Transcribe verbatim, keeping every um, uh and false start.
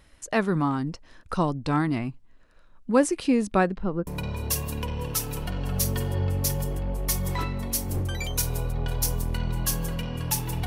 Evrémonde, called Darnay, was accused by the public